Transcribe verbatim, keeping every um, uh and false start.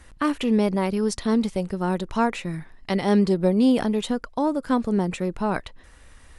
After midnight, it was time to think of our departure, and M. de Bernis undertook all the complimentary part.